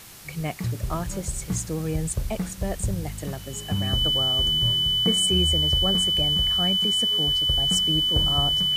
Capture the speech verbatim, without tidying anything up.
Connect with artists, historians, experts and letter lovers around the world. This season is once again kindly supported by Speedball Art,